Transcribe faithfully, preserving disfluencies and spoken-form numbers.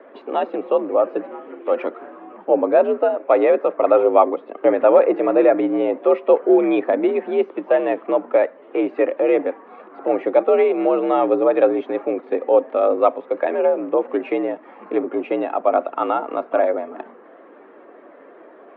на семьсот двадцать точек. Оба гаджета появятся в продаже в августе. Кроме того, эти модели объединяет то, что у них обеих есть специальная кнопка Acer Rapid, с помощью которой можно вызывать различные функции от запуска камеры до включения или выключения аппарата. Она настраиваемая.